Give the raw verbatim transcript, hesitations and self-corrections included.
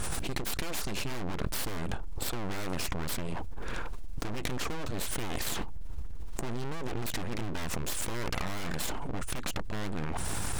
He could scarcely hear what it said, so ravished was he, though he controlled his face, for he knew that Mister Higginbotham's ferret eyes were fixed upon him.